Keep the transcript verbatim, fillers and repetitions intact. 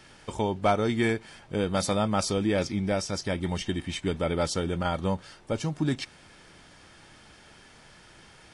خب برای مثلا مسائلی از این دست هست که اگه مشکلی پیش بیاد برای وسایل مردم و چون پول